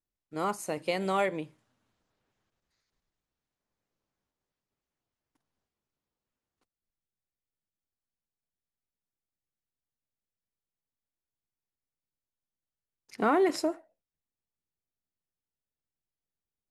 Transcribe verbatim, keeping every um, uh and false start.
Nossa, que é enorme. Olha só.